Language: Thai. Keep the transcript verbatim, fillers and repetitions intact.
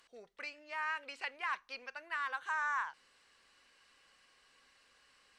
หูปริงย่างดิฉันอยากกินมาตั้งนานแล้วค่ะ